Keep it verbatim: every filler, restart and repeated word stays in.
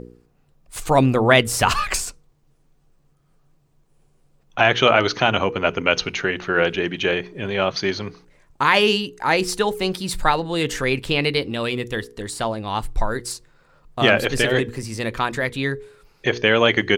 from the Red Sox. I actually, I was kind of hoping that the Mets would trade for uh, J B J in the offseason. I I still think he's probably a trade candidate, knowing that they're they're selling off parts, um, yeah, specifically because he's in a contract year. If they're like a good